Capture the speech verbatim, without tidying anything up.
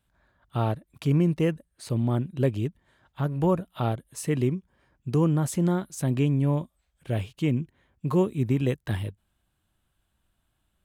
ᱟᱨ ᱠᱤᱢᱤᱱᱛᱮᱫ ᱥᱚᱢᱢᱟᱱ ᱞᱟᱹᱜᱤᱫ ᱟᱠᱵᱚᱨ ᱟᱨ ᱥᱮᱞᱤᱢ ᱫᱚ ᱱᱟᱥᱮᱱᱟᱜ ᱥᱟᱸᱜᱤᱧ ᱧᱚᱜ ᱨᱟᱹᱦᱤᱠᱤᱱ ᱜᱚᱜ ᱤᱫᱤ ᱞᱮᱫ ᱛᱟᱦᱮᱸᱫ ᱾